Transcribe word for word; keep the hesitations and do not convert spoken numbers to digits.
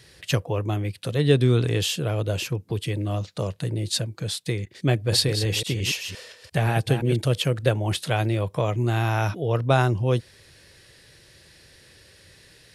csak Orbán Viktor egyedül, és ráadásul Putyinnal tart egy négy szemközti megbeszélést is. Tehát, hogy mintha csak demonstrálni akarná Orbán, hogy